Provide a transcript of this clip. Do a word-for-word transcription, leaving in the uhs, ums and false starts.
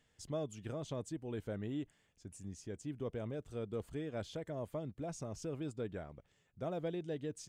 Du grand chantier pour les familles. Cette initiative doit permettre d'offrir à chaque enfant une place en service de garde. Dans la vallée de la Gatineau,